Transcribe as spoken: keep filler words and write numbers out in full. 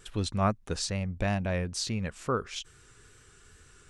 This was not the same band I had seen at first.